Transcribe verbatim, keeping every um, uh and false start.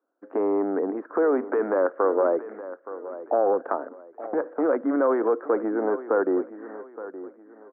game, and he's clearly been there for like all the time. Like, even though he looks like he's in his thirties,